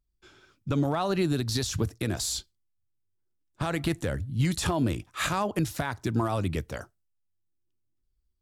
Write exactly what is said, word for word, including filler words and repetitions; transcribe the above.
The morality that exists within us. How to get there? You tell me. How, in fact, did morality get there?